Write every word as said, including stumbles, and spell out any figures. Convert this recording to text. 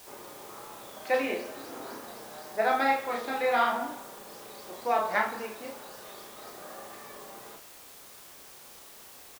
चलिए जरा मैं एक क्वेश्चन ले रहा हूं, उसको आप ध्यान से देखिए।